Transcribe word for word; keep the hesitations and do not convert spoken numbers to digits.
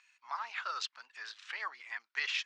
My husband is very ambitious.